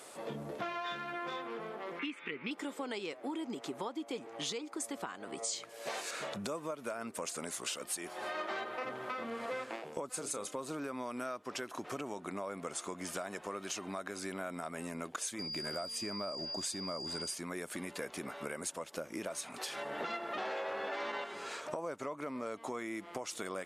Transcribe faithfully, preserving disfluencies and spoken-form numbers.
Ispred mikrofona je urednik i voditelj Željko Stefanović. Dobar dan, poštovani slušalci. Od srca vas pozdravljamo na početku prvog novembarskog izdanja porodičnog magazina namenjenog svim generacijama, ukusima, uzrastima i afinitetima. Vreme sporta i razvrnuti. Ovo je program koji poštuje